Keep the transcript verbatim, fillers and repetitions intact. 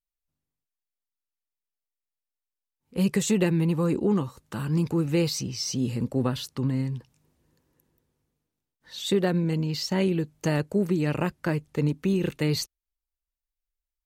Eikö sydämeni voi unohtaa niin kuin vesi siihen kuvastuneen? Sydämeni säilyttää kuvia rakkaitteni piirteistä.